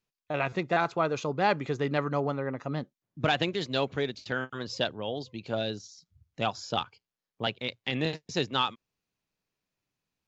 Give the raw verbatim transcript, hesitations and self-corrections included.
And I think that's why they're so bad, because they never know when they're going to come in. But I think there's no predetermined set roles because they all suck. Like, and this is not